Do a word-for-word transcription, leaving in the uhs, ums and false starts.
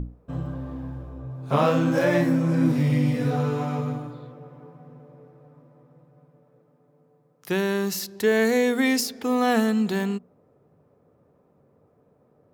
Alleluia. This day resplendent